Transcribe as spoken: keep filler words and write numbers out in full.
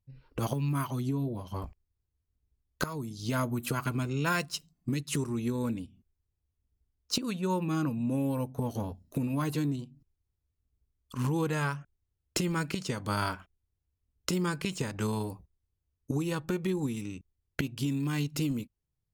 dok omako yo woko ka oyabo cwake malac me cuto yo-ni. Ci yo man omoro koko kun waco ni, Rwoda, tima kica ba, tima kica do, wia pe biwil pi gin ma itimi.